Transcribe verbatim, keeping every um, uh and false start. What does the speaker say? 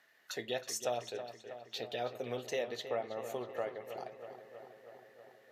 To get started, check out the multi-edit grammar for Dragonfly.